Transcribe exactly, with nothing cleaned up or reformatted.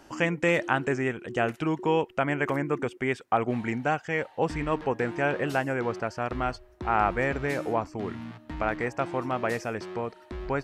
Gente, antes de ir ya al truco, también recomiendo que os pilléis algún blindaje o si no, potenciar el daño de vuestras armas a verde o azul, para que de esta forma vayáis al spot pues